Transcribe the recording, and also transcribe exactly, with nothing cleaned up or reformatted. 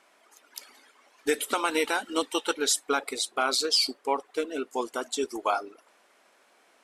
De tota manera, no totes les plaques base suporten el voltatge dual.